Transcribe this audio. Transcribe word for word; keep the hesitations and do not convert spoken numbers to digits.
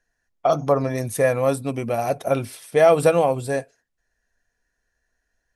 اكبر من الانسان، وزنه بيبقى اتقل، في اوزان واوزان.